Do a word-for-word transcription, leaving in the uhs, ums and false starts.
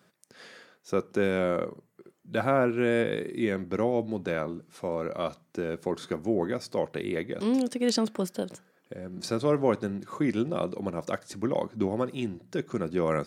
Så att eh, det här är en bra modell för att eh, folk ska våga starta eget. Mm, jag tycker det känns positivt. Eh, sen så har det varit en skillnad om man haft aktiebolag. Då har man inte kunnat göra